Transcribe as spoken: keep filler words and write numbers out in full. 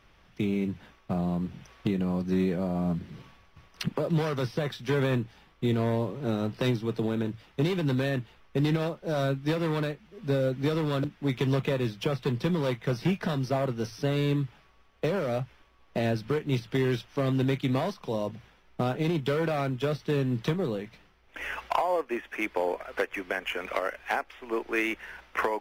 in um, you know, the uh, more of a sex-driven, you know, uh, things with the women and even the men. And you know, uh, the other one, the the other one we can look at is Justin Timberlake, because he comes out of the same era as Britney Spears from the Mickey Mouse Club. Uh, any dirt on Justin Timberlake? All of these people that you mentioned are absolutely pro